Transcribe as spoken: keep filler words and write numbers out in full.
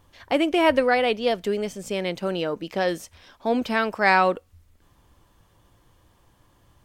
I think they had the right idea of doing this in San Antonio because hometown crowd,